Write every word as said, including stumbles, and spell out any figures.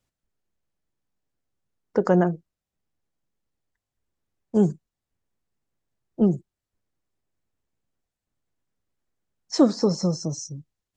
とかな。うん、うん。そうそうそうそうそう。